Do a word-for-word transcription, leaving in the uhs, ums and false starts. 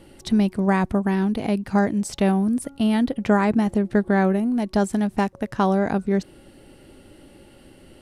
to make wraparound egg carton stones, and a dry method for grouting that doesn't affect the color of your